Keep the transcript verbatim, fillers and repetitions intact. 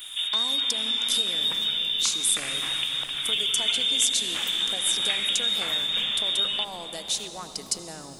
I don't care, she said, for the touch of his cheek pressed against her hair told her all that she wanted to know.